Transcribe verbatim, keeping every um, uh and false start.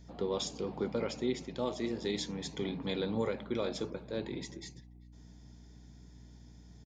vastu, kui pärast Eesti taasiseseisvumist tulid meile noored külalisõpetajad Eestist.